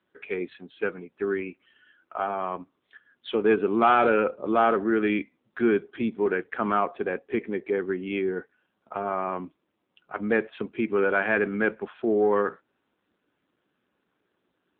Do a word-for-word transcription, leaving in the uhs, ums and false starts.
case in seventy-three. Um, so there's a lot of a lot of really good people that come out to that picnic every year. Um, I met some people that I hadn't met before.